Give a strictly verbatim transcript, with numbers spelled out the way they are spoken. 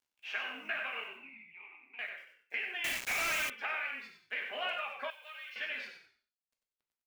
shall never leave your neck in these trying times. If Ladoff Corporation is